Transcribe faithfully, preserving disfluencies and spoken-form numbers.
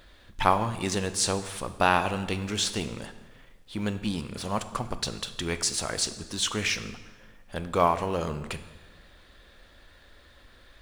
Power is in itself a bad and dangerous thing. Human beings are not competent to exercise it with discretion, and God alone can